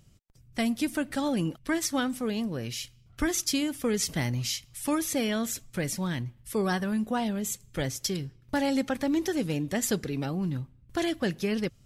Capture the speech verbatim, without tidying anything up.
Thank you for calling. Press one for English. Press two for Spanish. For sales, press one. For other inquiries, press two. Para el departamento de ventas, oprima uno. Para cualquier de